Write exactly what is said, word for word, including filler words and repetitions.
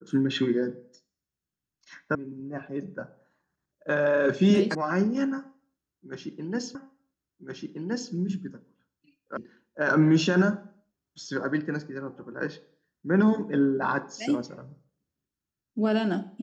في المشويات من الناحية ده آه في ماشي معينة ماشي الناس ماشي الناس مش بتاكلها آه مش أنا بس قابلت ناس كتير ما بتاكلهاش منهم العدس ماشي مثلا ولا انا